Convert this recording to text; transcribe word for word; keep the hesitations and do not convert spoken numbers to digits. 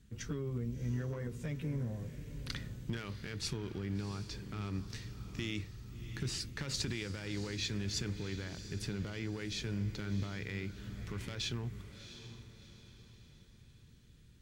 true in, in your way of thinking, or? No, absolutely not. Um, the cus custody evaluation is simply that. It's an evaluation done by a professional